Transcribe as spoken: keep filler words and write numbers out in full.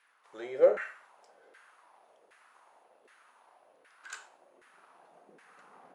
lever.